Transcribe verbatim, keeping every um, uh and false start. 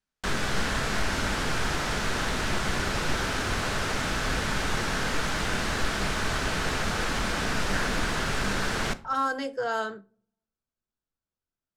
哦，那个